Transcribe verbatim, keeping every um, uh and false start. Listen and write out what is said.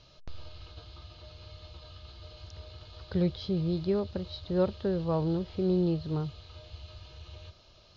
включи видео про четвертую волну феминизма